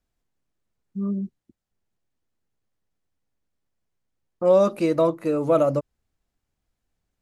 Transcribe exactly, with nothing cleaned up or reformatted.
Hmm. Ok, donc euh, voilà. Donc,